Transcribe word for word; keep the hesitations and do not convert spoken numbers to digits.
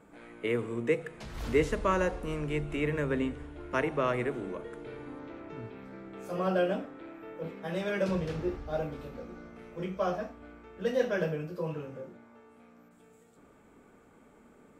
එය හුදෙක් දේශපාලඥයින්ගේ තීරණ වලින් පරිබාහිර වූවක්. சமாதானம் அனைவரிடமும் இருந்து ஆரம்பிக்கின்றது. குறிப்பாக இளைஞர்களிடமிருந்து தோன்றுகின்றது.